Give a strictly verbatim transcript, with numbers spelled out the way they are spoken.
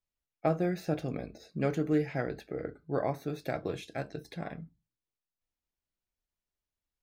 Other settlements, notably Harrodsburg, were also established at this time.